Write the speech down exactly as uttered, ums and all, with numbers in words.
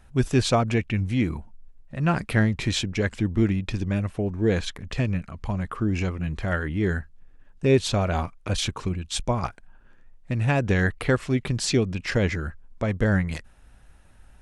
with this object in view, and not caring to subject their booty to the manifold risk attendant upon a cruise of an entire year, they had sought out a secluded spot, and had there carefully concealed the treasure by burying it.